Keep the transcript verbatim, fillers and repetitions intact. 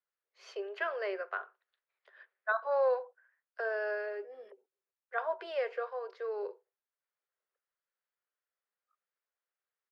行政类的吧。然后呃，嗯，然后毕业之后就